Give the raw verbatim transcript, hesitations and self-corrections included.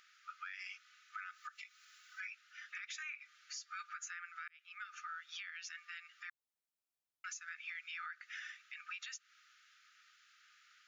away when I'm working. Right. I actually spoke with Simon via email for years, and then there was this event here in New York, and we just